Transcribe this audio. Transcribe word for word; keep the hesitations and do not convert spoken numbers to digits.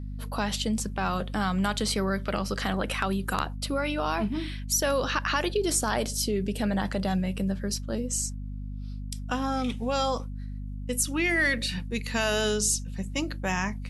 questions about um, not just your work, but also kind of like how you got to where you are. Mm-hmm. So h- how did you decide to become an academic in the first place? Um, well, it's weird because if I think back,